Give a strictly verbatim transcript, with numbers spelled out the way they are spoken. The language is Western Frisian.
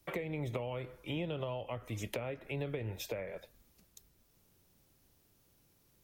Keningsdei ien en al aktiviteit yn 'e binnenstêd.